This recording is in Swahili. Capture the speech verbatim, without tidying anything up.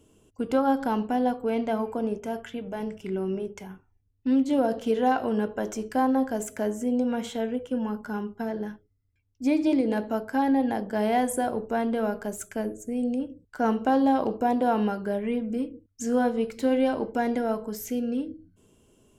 Kutoka Kampala kuenda huko ni takriban kilomita. Mji wa Kira unapatikana kaskazini mashariki mwa Kampala. Jiji linapakana na Gayaza upande wa kaskazini, Kampala upande wa magharibi, Ziwa Victoria upande wa kusini,